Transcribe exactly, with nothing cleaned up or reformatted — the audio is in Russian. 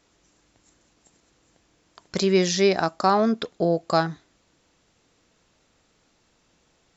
привяжи аккаунт окко